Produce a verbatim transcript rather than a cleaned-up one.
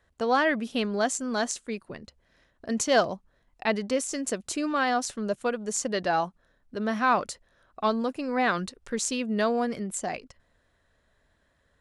The latter became less and less frequent, until, at a distance of two miles from the foot of the citadel, the Mahout, on looking round, perceived no one in sight.